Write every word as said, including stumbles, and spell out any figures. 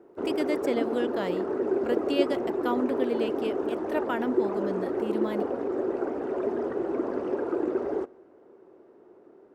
വ്യക്തിഗത ചെലവുകൾക്കായി പ്രത്യേക അക്കൗണ്ടുകളിലേക്ക് എത്ര പണം പോകുമെന്ന് തീരുമാനിക്കുക.